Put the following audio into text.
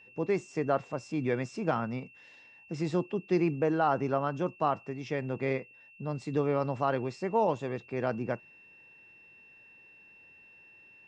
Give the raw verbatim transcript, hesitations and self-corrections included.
potesse dar fastidio ai messicani e si sono tutti ribellati, la maggior parte dicendo che non si dovevano fare queste cose perché era di cattiva